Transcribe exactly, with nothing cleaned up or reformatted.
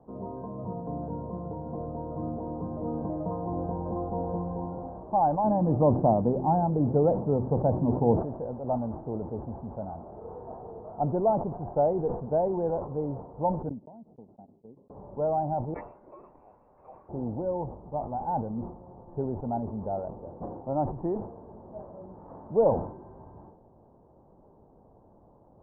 Hi, my name is Rod Farrowby. I am the Director of Professional Courses at the London School of Business and Finance. I'm delighted to say that today we're at the Brompton Bicycle Factory, where I have to Will Butler Adams, who is the Managing Director. Very nice to see you. Will,